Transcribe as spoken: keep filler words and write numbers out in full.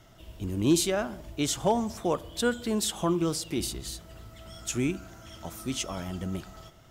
Indonesia is home for thirteen hornbill species, three of which are endemic.